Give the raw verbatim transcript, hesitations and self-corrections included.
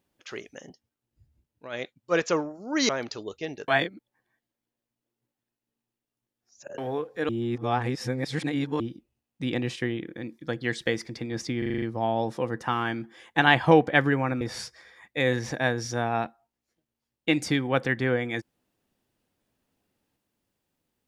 treatment, right? But it's a real time to look into that. Right. Well, it'll be the industry and like your space continues to evolve over time, and I hope everyone in this is as uh, into what they're doing as